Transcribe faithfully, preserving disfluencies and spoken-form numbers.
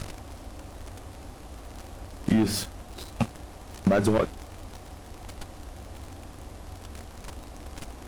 Isso. Mais um.